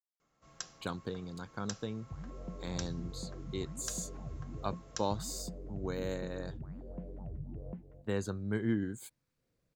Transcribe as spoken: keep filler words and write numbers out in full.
jumping and that kind of thing. And it's a boss where there's a move